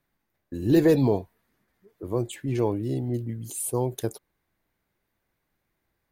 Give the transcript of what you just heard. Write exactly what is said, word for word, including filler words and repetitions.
L'événement, vingt-huit janvier mille huit cent quatre.